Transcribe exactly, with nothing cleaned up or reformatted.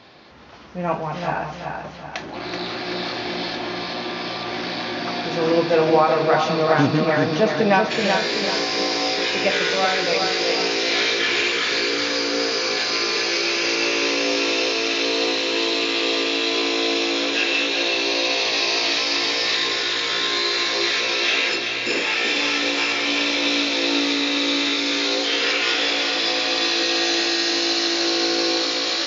We don't want that. There's a little bit of water rushing around here, and just enough, enough, enough to get the grinding.